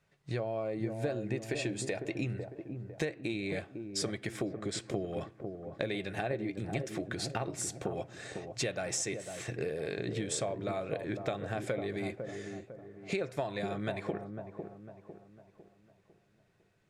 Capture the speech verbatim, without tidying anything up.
Jag är ju väldigt förtjust i att det inte är så mycket fokus på, eller i den här är det ju inget fokus alls på Jedi, Sith, eh, ljussablar, utan här följer vi helt vanliga människor.